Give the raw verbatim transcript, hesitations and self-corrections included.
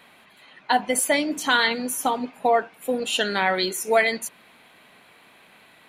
At the same time, some court functionaries weren't